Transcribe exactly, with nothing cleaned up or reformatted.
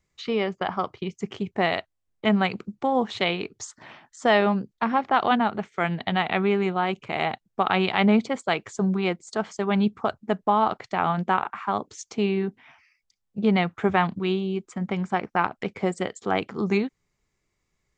shears that help you to keep it in like bowl shapes. So I have that one out the front and I, I really like it. But I, I noticed like some weird stuff. So when you put the bark down, that helps to, you know, prevent weeds and things like that because it's like loose.